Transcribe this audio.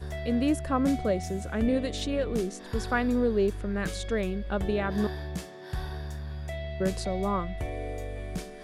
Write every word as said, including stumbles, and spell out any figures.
In these common places, I knew that she at least was finding relief from that strain of the abnormal so long.